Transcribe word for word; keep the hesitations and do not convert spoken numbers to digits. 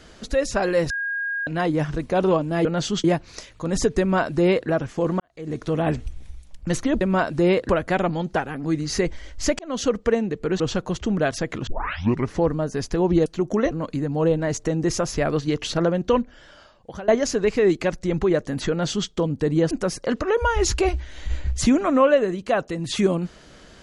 Ustedes al Anaya, Ricardo Anaya, con este tema de la reforma electoral. Me escribe el tema de por acá Ramón Tarango y dice: sé que nos sorprende, pero es acostumbrarse a que los reformas de este gobierno truculento y de Morena estén desaseados y hechos al aventón. Ojalá ya se deje dedicar tiempo y atención a sus tonterías. El problema es que si uno no le dedica atención